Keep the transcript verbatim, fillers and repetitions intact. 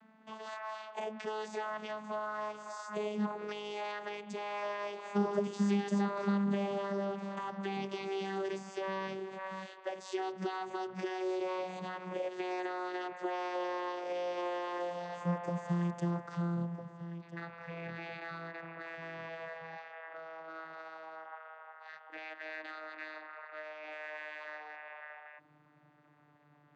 It goes on your voice, they hold me every day. Voices on a million, I'm begging you to say that you're complicated, I'm living on a prayer. Spotify dot com, I'm living on a prayer. Living on a prayer.